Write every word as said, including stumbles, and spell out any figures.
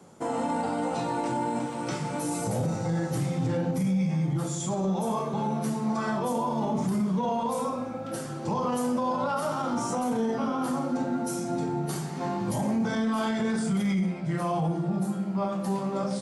Donde el aire es limpio aún bajo las